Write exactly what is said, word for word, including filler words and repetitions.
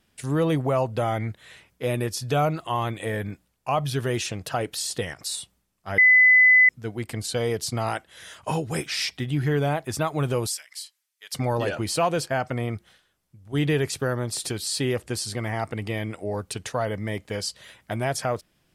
It's really well done, and it's done on an observation-type stance. I that we can say it's not, oh, wait, shh, did you hear that? It's not one of those things. It's more like yeah. we saw this happening. We did experiments to see if this is going to happen again or to try to make this, and that's how